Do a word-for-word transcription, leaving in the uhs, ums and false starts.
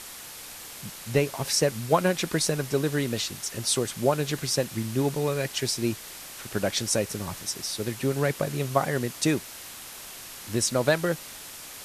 They offset one hundred percent of delivery emissions and source one hundred percent renewable electricity for production sites and offices. So they're doing right by the environment too. This November,